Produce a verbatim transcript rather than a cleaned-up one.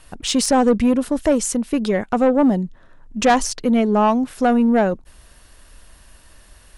She saw the beautiful face and figure of a woman, dressed in a long flowing robe.